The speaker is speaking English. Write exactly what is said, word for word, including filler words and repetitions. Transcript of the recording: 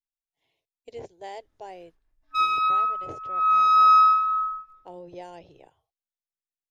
It is led by the Prime Minister Ahmed Ouyahia.